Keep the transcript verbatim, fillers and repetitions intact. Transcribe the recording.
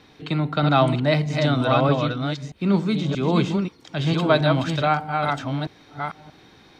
Aqui no canal Nerds de Android, e no vídeo de hoje a gente vai demonstrar a